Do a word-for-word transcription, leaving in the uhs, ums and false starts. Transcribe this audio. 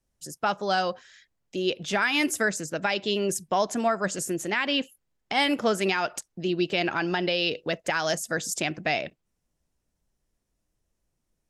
versus Buffalo, the Giants versus the Vikings, Baltimore versus Cincinnati, and closing out the weekend on Monday with Dallas versus Tampa Bay.